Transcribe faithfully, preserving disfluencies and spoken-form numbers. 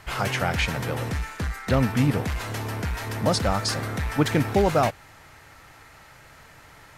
high traction ability. Dung beetle. Musk oxen, which can pull about